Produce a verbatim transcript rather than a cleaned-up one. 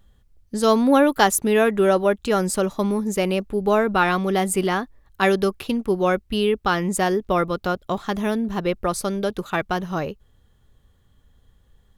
জম্মু আৰু কাশ্মীৰৰ দূৰৱৰ্তী অঞ্চলসমূহ যেনে পূবৰ বাৰামুলা জিলা আৰু দক্ষিণ পূবৰ পীৰ পাঞ্জাল পৰ্বতত অসাধাৰণভাৱে প্ৰচণ্ড তুষাৰপাত হয়।